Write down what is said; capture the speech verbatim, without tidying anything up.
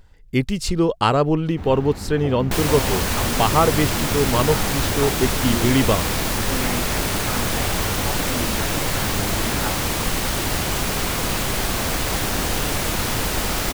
এটি ছিল আরাবল্লী পর্বতশ্রেণীর অন্তর্গত পাহাড় বেষ্টিত মানবসৃষ্ট একটি বেড়িবাঁধ।